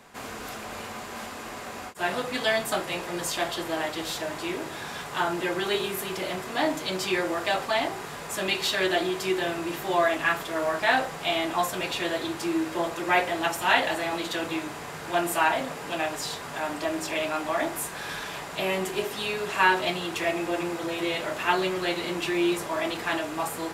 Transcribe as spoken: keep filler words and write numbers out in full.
So I hope you learned something from the stretches that I just showed you. Um, they're really easy to implement into your workout plan, so make sure that you do them before and after a workout, and also make sure that you do both the right and left side, as I only showed you one side when I was um, demonstrating on Lawrence. And if you have any dragon boating related or paddling related injuries or any kind of muscle